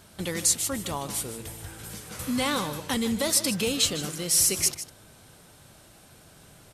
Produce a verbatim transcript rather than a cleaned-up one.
standards for dog food. Now, an investigation of this sixty